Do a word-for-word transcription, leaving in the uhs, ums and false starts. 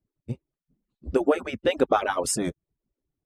the way we think about ourselves.